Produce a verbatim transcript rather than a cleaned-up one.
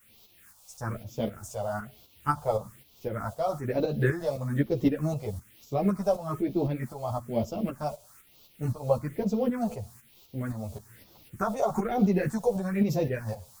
secara, secara, secara akal. Secara akal tidak ada dalil yang menunjukkan tidak mungkin. Selama kita mengakui Tuhan itu Maha Kuasa, maka untuk membangkitkan semuanya mungkin. Semuanya mungkin. Tapi Al-Quran tidak cukup dengan ini saja. Ya.